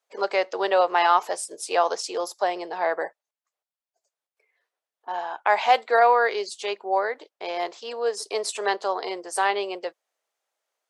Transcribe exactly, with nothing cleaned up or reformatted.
I can look out the window of my office and see all the seals playing in the harbor. Uh, our head grower is Jake Ward, and he was instrumental in designing and de